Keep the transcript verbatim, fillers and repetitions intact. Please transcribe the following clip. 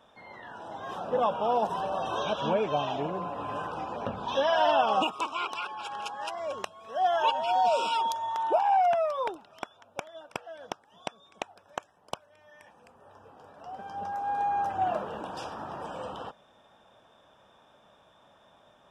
Get off ball. That's way gone, dude. Yeah! Hey! Yeah! Woo!